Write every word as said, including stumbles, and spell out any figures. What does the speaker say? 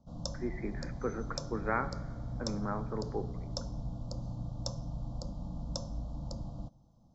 lícits per exposar animals al públic.